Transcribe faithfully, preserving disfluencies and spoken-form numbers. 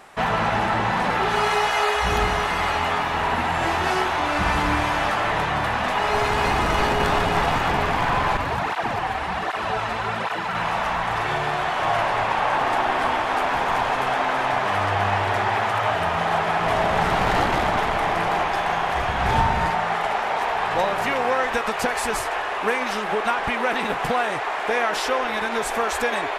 Texas Rangers would not be ready to play. They are showing it in this first inning.